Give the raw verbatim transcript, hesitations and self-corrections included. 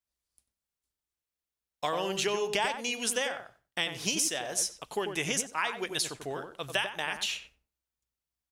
Our own Joe Gagne was there. And he says, according to his eyewitness report of that match,